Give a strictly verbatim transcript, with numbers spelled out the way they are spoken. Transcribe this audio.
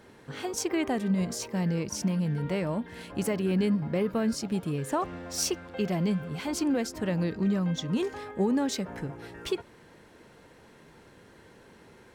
한식을 다루는 시간을 진행했는데요. 이 자리에는 멜번 씨비디에서 식이라는 이 한식 레스토랑을 운영 중인 오너 셰프 핏